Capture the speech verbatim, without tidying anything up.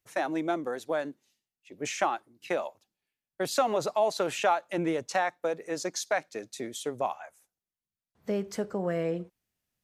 family members when she was shot and killed. Her son was also shot in the attack, but is expected to survive. They took away